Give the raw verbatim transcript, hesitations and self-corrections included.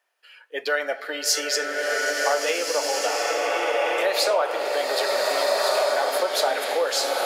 During the preseason, are they able to hold up? And if so, I think the Bengals are going to be in this game. On the flip side, of course,